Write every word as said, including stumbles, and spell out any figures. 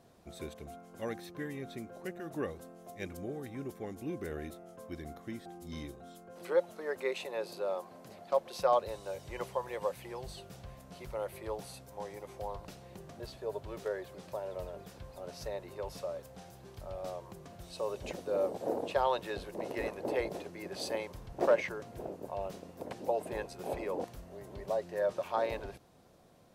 systems are experiencing quicker growth and more uniform blueberries with increased yields. Drip irrigation has um, helped us out in the uniformity of our fields, keeping our fields more uniform. This field of blueberries we planted on a, on a sandy hillside. Um, so the, the challenges would be getting the tape to be the same pressure on both ends of the field. We, we like to have the high end of the